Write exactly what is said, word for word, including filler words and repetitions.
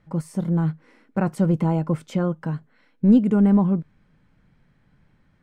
jako srna, pracovitá jako včelka. Nikdo nemohl